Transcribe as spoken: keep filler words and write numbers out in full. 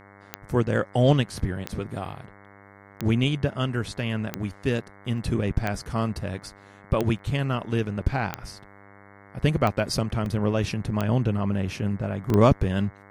for their own experience with God. We need to understand that we fit into a past context, but we cannot live in the past. I think about that sometimes in relation to my own denomination that I grew up in.